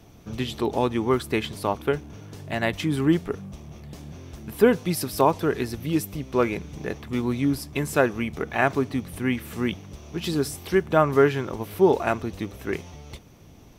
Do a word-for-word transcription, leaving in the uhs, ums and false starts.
digital audio workstation software, and I choose Reaper. The third piece of software is a V S T plugin that we will use inside Reaper, Amplitude three Free, which is a stripped down version of a full Amplitude three.